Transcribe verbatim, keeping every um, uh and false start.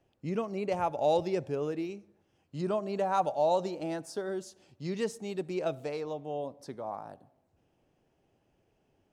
You don't need to have all the ability. You don't need to have all the answers. You just need to be available to God.